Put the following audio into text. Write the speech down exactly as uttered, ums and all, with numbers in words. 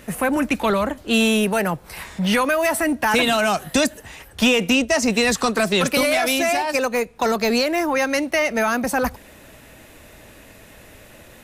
Fue multicolor y bueno, yo me voy a sentar. Sí, no, no, tú quietita si tienes contracciones. Porque tú me avisas. Sé que, lo que con lo que viene, obviamente, me van a empezar las...